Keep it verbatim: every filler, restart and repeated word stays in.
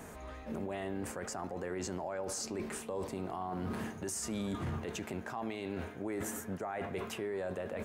When, for example, there is an oil slick floating on the sea, that you can come in with dried bacteria that